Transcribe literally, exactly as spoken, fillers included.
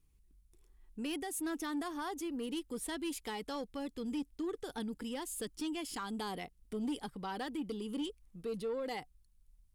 में दस्सना चांह्दा हा जे मेरी कुसै बी शिकायता उप्पर तुं'दी तुर्त अनुक्रिया सच्चें गै शानदार ऐ। तुं'दी अखबारा दी डलीवरी बेजोड़ ऐ।